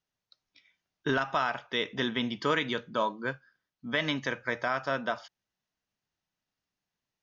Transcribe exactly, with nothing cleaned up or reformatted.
La parte del venditore di hot dog venne interpretata da